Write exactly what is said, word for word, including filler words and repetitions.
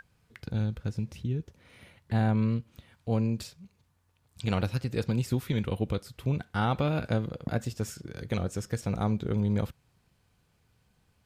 äh, präsentiert. Ähm, und genau, das hat jetzt erstmal nicht so viel mit Europa zu tun, aber äh, als ich das, genau, als das gestern Abend irgendwie mir auf